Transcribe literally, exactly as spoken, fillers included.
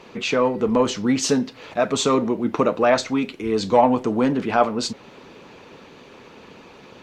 show. The most recent episode, what we put up last week, is Gone with the Wind. If you haven't listened